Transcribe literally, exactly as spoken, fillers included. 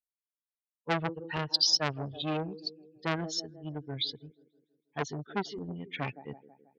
Over the past several years, Denison University has increasingly attracted